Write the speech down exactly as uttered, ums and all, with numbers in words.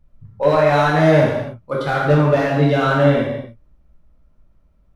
ओ यार ओ छाड़ दे मोबाइल दी जान।